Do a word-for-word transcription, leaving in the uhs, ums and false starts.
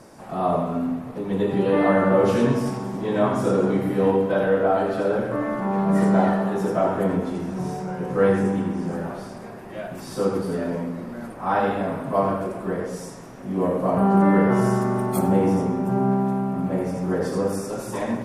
um, and manipulate our emotions, you know, so that we feel better about each other. It's about, it's about bringing Jesus. The praise that he deserves. Yeah. He's so deserving. I am a product of grace. You are a product of grace. Amazing, amazing grace. So let's, let's stand.